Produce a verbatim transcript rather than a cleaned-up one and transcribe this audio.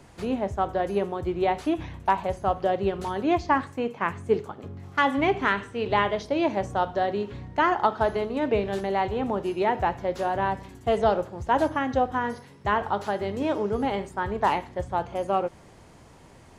حسابداری مدیریتی و حسابداری مالی شخصی تحصیل کنید. هزینه تحصیل در رشته حسابداری در آکادمی بین‌المللی مدیریت و تجارت هزار و پانصد و پنجاه و پنج، در آکادمی علوم انسانی و اقتصاد هزار